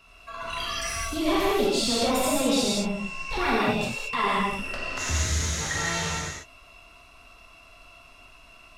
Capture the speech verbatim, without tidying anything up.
You have reached your destination, planet Earth.